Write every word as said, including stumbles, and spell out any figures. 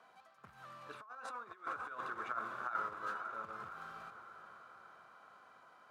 It's probably got something to do with the filter, which I haven't learned. I don't know.